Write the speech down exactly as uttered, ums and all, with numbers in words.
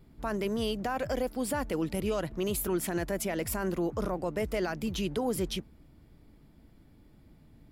pandemiei, dar refuzate ulterior. Ministrul Sănătății Alexandru Rogobete la Digi douăzeci